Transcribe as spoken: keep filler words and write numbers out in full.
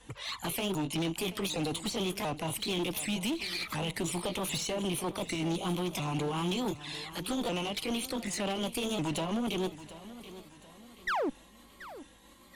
afaingody mitelo isan-jato kosa le kabafika ndraiky fidy araky vokatra ofisialy ny vokateny Ambohidrano agny io atonga nanatrika ny fitaompitsarana teny Ambohidrano ndre